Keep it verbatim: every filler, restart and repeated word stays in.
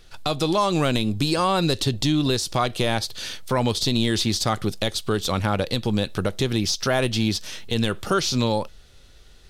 of the long-running Beyond the To-Do List podcast. For almost ten years, he's talked with experts on how to implement productivity strategies in their personal